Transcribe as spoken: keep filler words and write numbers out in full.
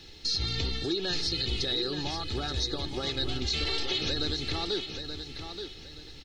Wee Maxie and Dale, Mark, Ralph, Scott, Raymond, they live in Carluke. They live in Carluke.